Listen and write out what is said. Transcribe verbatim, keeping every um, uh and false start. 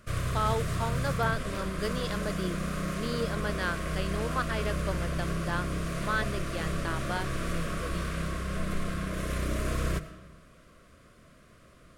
ꯄꯥꯎ ꯐꯥꯎꯅꯕ ꯉꯝꯒꯅꯤ ꯑꯃꯗꯤ ꯃꯤ ꯑꯃꯅ ꯀꯩꯅꯣꯝꯃ ꯍꯥꯏꯔꯛꯄ ꯃꯇꯝꯗ ꯃꯥꯅ ꯒ꯭ꯌꯥꯟ ꯇꯥꯕ ꯍꯦꯟꯒꯅꯤ꯫